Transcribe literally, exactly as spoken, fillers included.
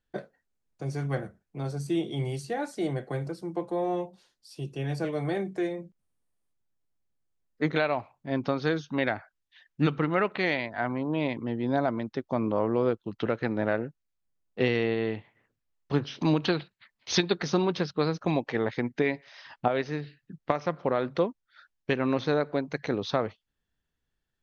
Entonces, bueno, no sé si inicias y me cuentas un poco si tienes algo en mente. Sí, claro. Entonces, mira, lo primero que a mí me, me viene a la mente cuando hablo de cultura general, eh, pues muchas, siento que son muchas cosas como que la gente a veces pasa por alto, pero no se da cuenta que lo sabe.